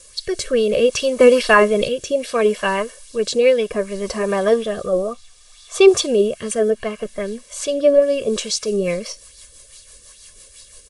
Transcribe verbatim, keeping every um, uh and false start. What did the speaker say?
Between eighteen thirty-five and eighteen forty-five, which nearly cover the time I lived at Lowell, seem to me, as I look back at them, singularly interesting years.